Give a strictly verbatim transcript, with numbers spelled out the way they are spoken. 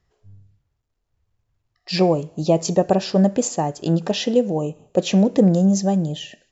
Джой, я тебя прошу написать, и не кошелевой. Почему ты мне не звонишь?